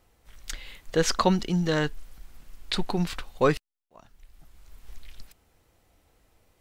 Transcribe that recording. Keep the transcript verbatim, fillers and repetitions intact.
Das kommt in der Zukunft häufig vor.